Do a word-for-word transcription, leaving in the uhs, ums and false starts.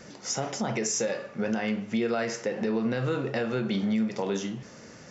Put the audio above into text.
Sometimes I get sad when I realise that there will never ever be new mythology.